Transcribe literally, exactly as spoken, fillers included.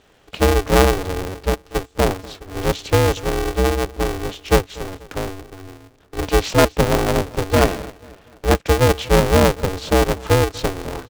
King groaned in the depth of thought, and his tears rolled down upon his cheeks like gold. And he slept the while of the day, after which he awoke and saw the prince and thought,